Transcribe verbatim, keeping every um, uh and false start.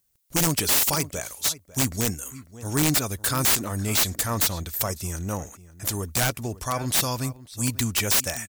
We don't just fight battles, we win them. Marines are the constant our nation counts on to fight the unknown. And through adaptable problem solving, we do just that.